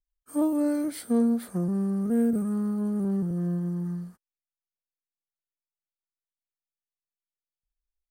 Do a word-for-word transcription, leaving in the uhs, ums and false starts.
Oh, I'm so falling on.